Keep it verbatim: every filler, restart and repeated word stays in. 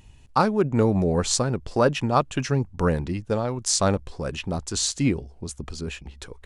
I would no more sign a pledge not to drink brandy than I would sign a pledge not to steal, was the position he took.